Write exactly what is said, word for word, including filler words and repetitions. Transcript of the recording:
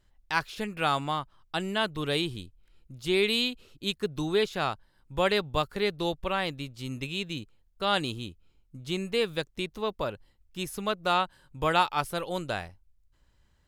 Action drama Annadurai ही, जेह्‌ड़ी इक दुए शा बड़े बक्खरे दो भ्राएं दी जिंदगी दी क्हानी ही जिं'दे व्यक्तित्व पर किस्मत दा बड़ा असर होंदा ऐ।